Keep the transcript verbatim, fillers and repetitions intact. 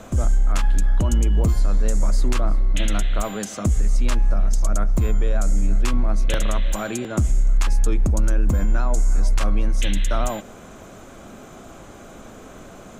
Aquí con mi bolsa de basura en la cabeza te sientas, para que veas mis rimas de rap parida. Estoy con el venao que está bien sentado.